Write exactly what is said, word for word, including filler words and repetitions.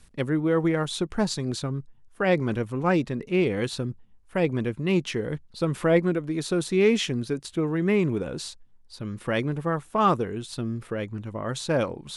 Everywhere we are suppressing some fragment of light and air, some fragment of nature, some fragment of the associations that still remain with us, some fragment of our fathers, some fragment of ourselves.